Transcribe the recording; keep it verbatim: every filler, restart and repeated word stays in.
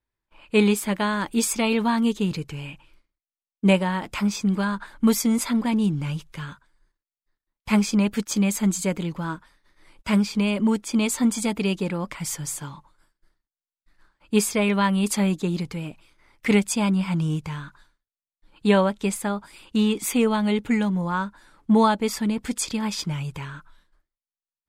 엘리사가 이스라엘 왕에게 이르되 내가 당신과 무슨 상관이 있나이까? 당신의 부친의 선지자들과 당신의 모친의 선지자들에게로 가소서. 이스라엘 왕이 저에게 이르되 그렇지 아니하니이다. 여호와께서 이 세 왕을 불러 모아 모압의 손에 붙이려 하시나이다.